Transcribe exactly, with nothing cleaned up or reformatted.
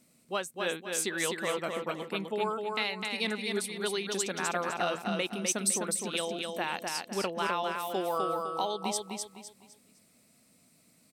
was the, was the serial killer that they were looking for, for. And, and the interview was really just a matter of, of making some sort of deal that, that would allow for all of these